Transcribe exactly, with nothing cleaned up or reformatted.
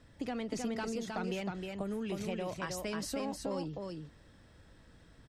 Prácticamente sin cambios, también, también con un ligero, con un ligero ascenso, ascenso hoy. hoy.